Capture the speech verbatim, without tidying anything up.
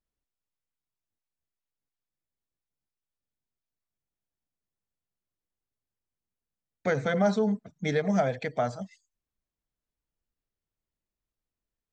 Pues fue más un, miremos a ver qué pasa.